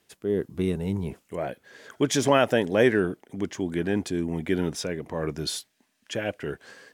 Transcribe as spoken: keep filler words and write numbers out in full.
Spirit being in you. Right. Which is why I think later, which we'll get into when we get into the second part of this chapter,